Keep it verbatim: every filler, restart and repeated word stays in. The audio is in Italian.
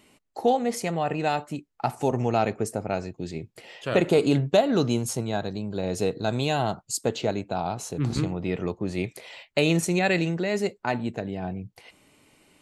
come siamo arrivati a formulare questa frase così. Certo. Perché il bello di insegnare l'inglese, la mia specialità, se mm-hmm. possiamo dirlo così, è insegnare l'inglese agli italiani.